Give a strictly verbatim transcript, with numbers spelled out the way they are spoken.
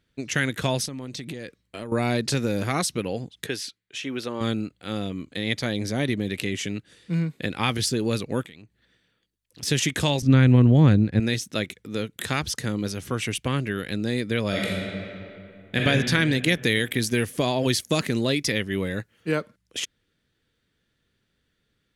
trying to call someone to get a ride to the hospital because she was on um, an anti-anxiety medication, mm-hmm. and obviously it wasn't working. So she calls nine one one, and they like the cops come as a first responder, and they they're like, and by the time they get there, because they're always fucking late to everywhere. Yep.